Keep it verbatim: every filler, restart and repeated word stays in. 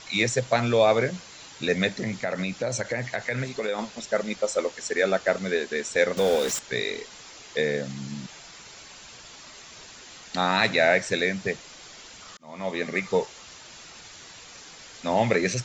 y ese pan lo abren, le meten carnitas. Acá, acá en México le llamamos carnitas a lo que sería la carne de, de cerdo, este... Eh, ah, ya, excelente. No, no, bien rico. No, hombre, y esas